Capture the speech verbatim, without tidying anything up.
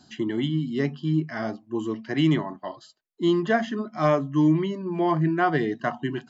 چینایی یکی از بزرگترین آنهاست. این جشن از دومین ماه نو تقویم